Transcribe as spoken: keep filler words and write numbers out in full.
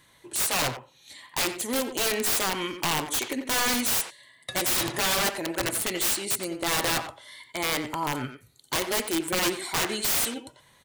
So I threw in some um, chicken thighs and some garlic, and I'm going to finish seasoning that up. And um, I like a very hearty soup,